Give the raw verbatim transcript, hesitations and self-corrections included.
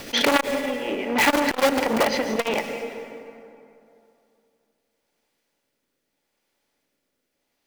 نحاول نخليها ما تبداش ازاي.